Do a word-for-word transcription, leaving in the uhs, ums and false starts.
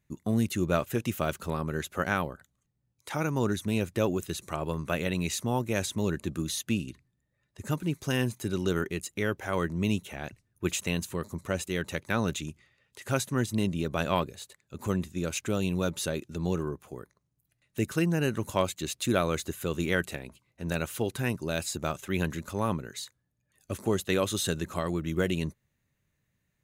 only to about fifty-five kilometers per hour. Tata Motors may have dealt with this problem by adding a small gas motor to boost speed. The company plans to deliver its air-powered MiniCat, which stands for compressed air technology, to customers in India by August, according to the Australian website The Motor Report. They claim that it'll cost just two dollars to fill the air tank, and that a full tank lasts about three hundred kilometers. Of course, they also said the car would be ready in